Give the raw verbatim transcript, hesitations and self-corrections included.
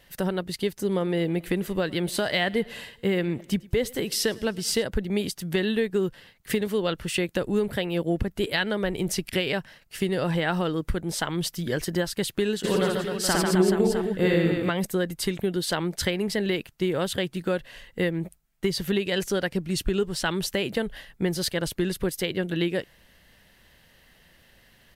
efterhånden har beskæftiget mig med, med kvindefodbold, jamen så er det øh, de bedste eksempler, vi ser på de mest vellykkede kvindefodboldprojekter ude omkring i Europa, det er, når man integrerer kvinde- og herreholdet på den samme sti. Altså der skal spilles under samme logo. Øh, mange steder er de tilknyttet samme træningsanlæg. Det er også rigtig godt. Øh, det er selvfølgelig ikke alle steder, der kan blive spillet på samme stadion, men så skal der spilles på et stadion, der ligger